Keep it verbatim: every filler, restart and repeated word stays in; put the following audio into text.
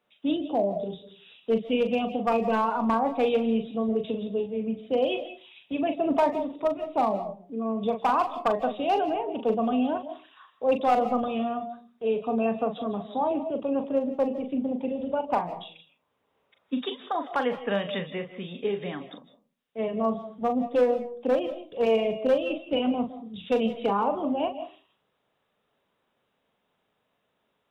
encontros. Esse evento vai dar a marca e o início do ano letivo de dois mil e vinte e seis e vai ser no Parque de Exposição, no dia quatro, quarta-feira, né, depois da manhã, oito horas da manhã eh, começam as formações, depois às treze e quarenta e cinco no período da tarde. E quem são os palestrantes desse evento? É, nós vamos ter três, é, três temas diferenciados, né?